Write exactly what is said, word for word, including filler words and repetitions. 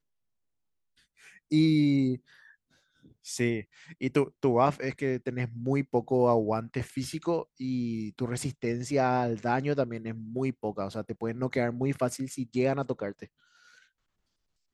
Y sí, y tu, tu buff es que tenés muy poco aguante físico y tu resistencia al daño también es muy poca. O sea, te pueden noquear muy fácil si llegan a tocarte.